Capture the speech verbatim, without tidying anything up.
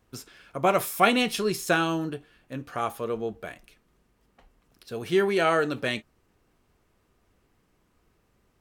about a financially sound and profitable bank. So here we are in the bank.